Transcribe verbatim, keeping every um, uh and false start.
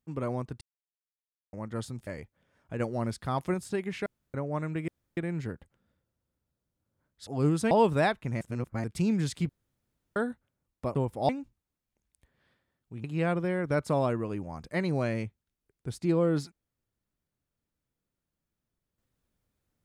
but I want the team. I want Justin Fay. I don't want his confidence to take a shot. I don't want him to get, get injured. So losing, all of that can happen if the team just keeps her. But so if all we get out of there, that's all I really want. Anyway, the Steelers